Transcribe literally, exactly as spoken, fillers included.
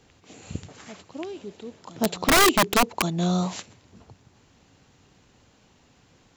открой ютуб канал